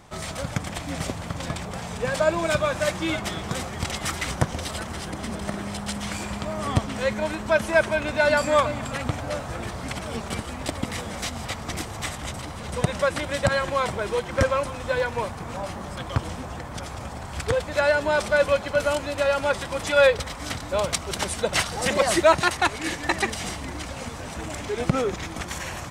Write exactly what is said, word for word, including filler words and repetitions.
Il y a un ballon là-bas, c'est à qui? Et quand vous êtes passé, après venez derrière moi. Quand vous êtes passé, venez derrière moi après. Vous récupérez le ballon, vous venez derrière moi. Vous restez derrière moi après, vous récupérez le ballon, vous venez derrière moi, c'est qu'on tirait. Non, c'est pas celui-là. C'est pas celui-là. C'est le bleu.